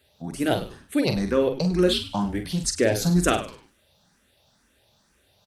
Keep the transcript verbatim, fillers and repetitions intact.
胡天能，歡迎嚟到 English on Repeat 嘅新一集。